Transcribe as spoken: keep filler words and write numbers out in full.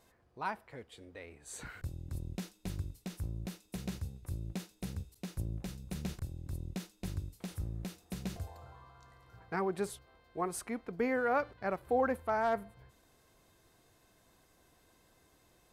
life coaching days. Now we just want to scoop the beer up at a forty-five